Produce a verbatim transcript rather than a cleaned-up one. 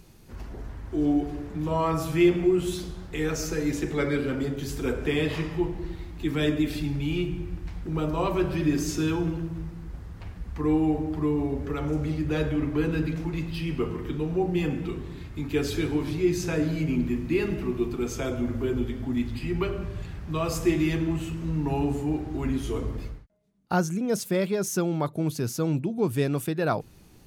O, nós vimos essa, esse planejamento estratégico que vai definir uma nova direção para a mobilidade urbana de Curitiba, porque no momento em que as ferrovias saírem de dentro do traçado urbano de Curitiba, nós teremos um novo horizonte. As linhas férreas são uma concessão do governo federal.